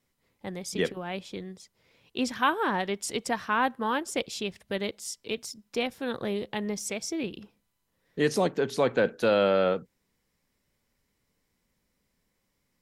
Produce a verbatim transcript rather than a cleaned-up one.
and their situations yep. is hard. It's it's a hard mindset shift, but it's it's definitely a necessity. It's like it's like that. Uh,